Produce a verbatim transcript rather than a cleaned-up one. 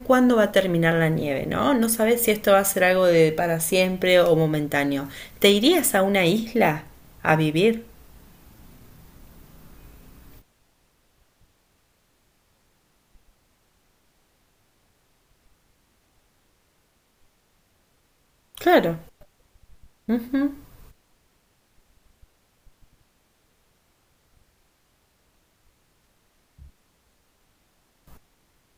cuándo va a terminar la nieve, ¿no? No sabes si esto va a ser algo de para siempre o momentáneo. ¿Te irías a una isla a vivir? Claro. Ujú.